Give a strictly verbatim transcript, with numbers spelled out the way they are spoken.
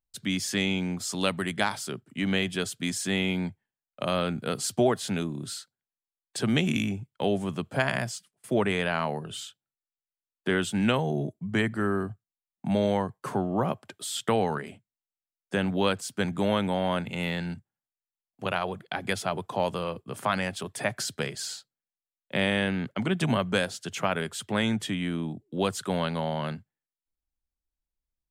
be seeing celebrity gossip. You may just be seeing uh, uh, sports news. To me, over the past forty-eight hours, there's no bigger, more corrupt story than what's been going on in what I would, I guess I would call the, the financial tech space. And I'm going to do my best to try to explain to you what's going on.